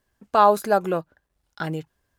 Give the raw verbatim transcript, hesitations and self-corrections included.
पावस लागलो आनी